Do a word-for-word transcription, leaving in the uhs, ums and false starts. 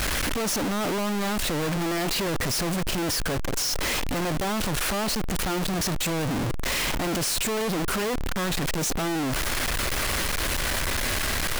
It was not long afterward when Antiochus overcame Scopas in a battle fought at the fountains of Jordan, and destroyed a great part of his army.